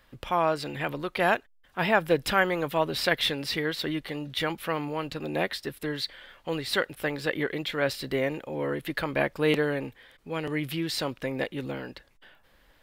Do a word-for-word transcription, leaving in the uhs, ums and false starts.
pause and have a look at. I have the timing of all the sections here, so you can jump from one to the next if there's only certain things that you're interested in, or if you come back later and want to review something that you learned.